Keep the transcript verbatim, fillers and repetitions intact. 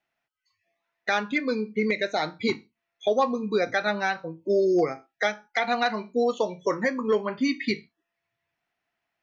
การที่มึงพิมพ์เอกสารผิดเพราะว่ามึงเบื่อการทำงานของกูล่ะการการทำงานของกูส่งผลให้มึงลงวันที่ผิด